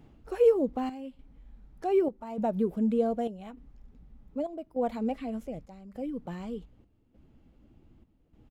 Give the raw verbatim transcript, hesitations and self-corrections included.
ก็อยู่ไปก็อยู่ไปแบบอยู่คนเดียวไปอย่างเงี้ยไม่ต้องไปกลัวทำให้ใครเขาเสียใจมันก็อยู่ไป